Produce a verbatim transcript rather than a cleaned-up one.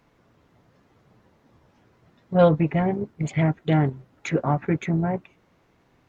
Well begun is half done. To offer too much